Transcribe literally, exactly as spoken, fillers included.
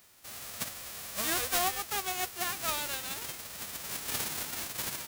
E o Tomo também até agora, né?